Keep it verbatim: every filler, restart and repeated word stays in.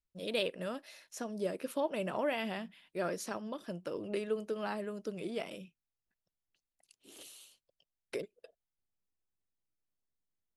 nhảy đẹp nữa. Xong giờ cái phốt này nổ ra hả, rồi xong mất hình tượng đi luôn tương lai luôn, tôi nghĩ vậy. Kiểu